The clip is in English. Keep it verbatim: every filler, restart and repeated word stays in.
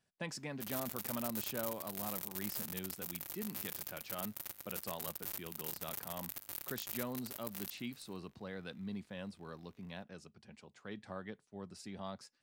Thanks again to John for coming on the show. A lot of recent news that we didn't get to touch on, but it's all up at field goals dot com. Chris Jones of the Chiefs was a player that many fans were looking at as a potential trade target for the Seahawks.